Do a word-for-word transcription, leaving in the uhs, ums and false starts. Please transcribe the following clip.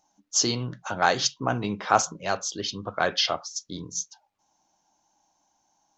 zehn erreicht man den kassenärztlichen Bereitschaftsdienst.